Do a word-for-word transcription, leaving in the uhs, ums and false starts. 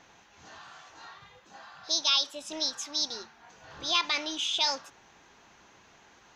Hey guys, it's me, Sweetie. We have a new show.